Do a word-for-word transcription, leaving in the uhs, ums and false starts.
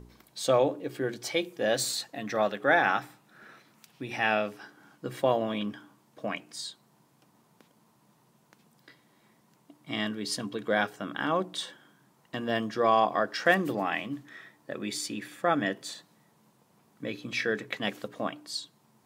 So if we were to take this and draw the graph, we have the following points. And we simply graph them out and then draw our trend line that we see from it, making sure to connect the points.